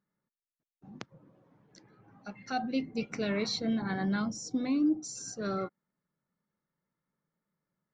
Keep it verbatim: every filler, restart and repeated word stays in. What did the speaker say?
A public declaration and announcement of